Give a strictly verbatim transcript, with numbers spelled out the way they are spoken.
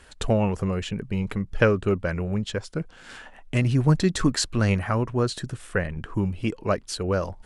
torn with emotion at being compelled to abandon Winchester, and he wanted to explain how it was to the friend whom he liked so well.